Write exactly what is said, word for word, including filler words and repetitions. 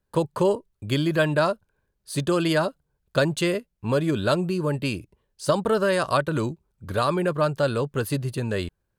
ఖో ఖో, గిల్లీ డండా, సిటోలియా, కంచే మరియు లంగ్డి వంటి సంప్రదాయ ఆటలు గ్రామీణ ప్రాంతాల్లో ప్రసిద్ధి చెందాయి.